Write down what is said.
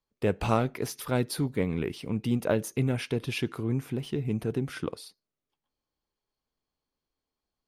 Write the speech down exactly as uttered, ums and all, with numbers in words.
Der Park ist frei zugänglich und dient als innerstädtische Grünfläche hinter dem Schloss.